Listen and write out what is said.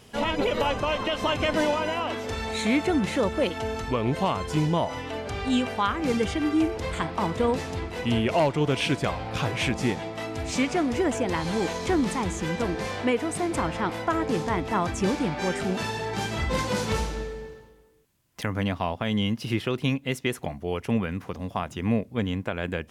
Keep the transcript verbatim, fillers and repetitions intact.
时政社会，文化经贸，以华人的声音谈澳洲，以澳洲的视角看世界。时政热线栏目正在行动，每周三早上八点半到九点播出。听众朋友您好，欢迎您继续收听 S B S 广播中文普通话节目为您带来的